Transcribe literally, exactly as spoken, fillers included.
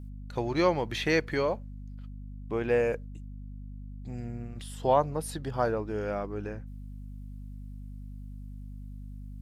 Kavuruyor mu? Bir şey yapıyor. Böyle hmm, soğan nasıl bir hal alıyor ya böyle?